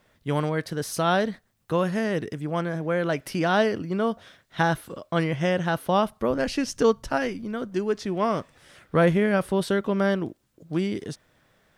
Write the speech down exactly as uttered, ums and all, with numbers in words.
You want to wear it to the side? Go ahead. If you want to wear like T I, you know, half on your head, half off, bro, that shit's still tight. You know, do what you want. Right here at Full Circle, man, we